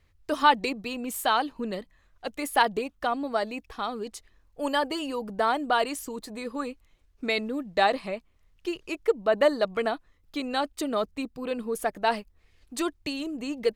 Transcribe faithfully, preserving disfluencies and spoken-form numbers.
ਤੁਹਾਡੇ ਬੇਮਿਸਾਲ ਹੁਨਰ ਅਤੇ ਸਾਡੇ ਕੰਮ ਵਾਲੀ ਥਾਂ ਵਿੱਚ ਉਨ੍ਹਾਂ ਦੇ ਯੋਗਦਾਨ ਬਾਰੇ ਸੋਚਦੇ ਹੋਏ, ਮੈਨੂੰ ਡਰ ਹੈ ਕੀ ਇੱਕ ਬਦਲ ਲੱਭਣਾ ਕਿੰਨਾ ਚੁਣੌਤੀਪੂਰਨ ਹੋ ਸਕਦਾ ਹੈ ਜੋ ਟੀਮ ਦੀ